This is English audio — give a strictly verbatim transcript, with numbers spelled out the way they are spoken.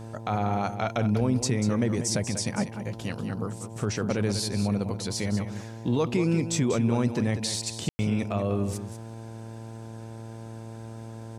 uh, anointing, or maybe it's Second Samuel, I, I can't remember for sure, but it is in one of the books of Samuel, looking to anoint the next king of